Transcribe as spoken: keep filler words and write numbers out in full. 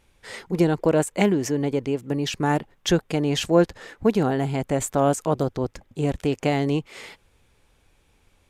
Ugyanakkor az előző negyedévben is már csökkenés volt. Hogyan lehet ezt az adatot értékelni?